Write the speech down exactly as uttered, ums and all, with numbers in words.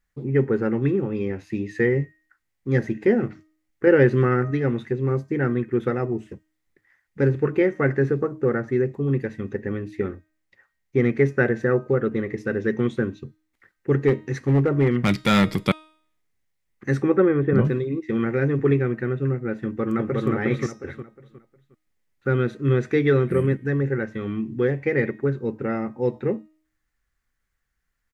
y yo pues a lo mío y así se, y así queda. Pero es más, digamos que es más tirando incluso al abuso. Pero es porque falta ese factor así de comunicación que te menciono. Tiene que estar ese acuerdo, tiene que estar ese consenso. Porque es como también, Falta total, es como también mencionaste ¿no? en el inicio, una relación poligámica no es una relación para una Para una persona persona, extra. persona, persona, persona. O sea, no es, no es que yo dentro de mi, de mi relación voy a querer pues otra, otro,